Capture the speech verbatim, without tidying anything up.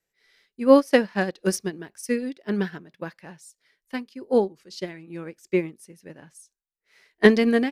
You also heard Usman Maqsood and Mohammed Waqas. Thank you all for sharing your experiences with us. And in the next